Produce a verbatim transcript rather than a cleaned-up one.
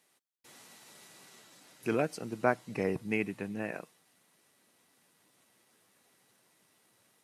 The latch on the back gate needed a nail.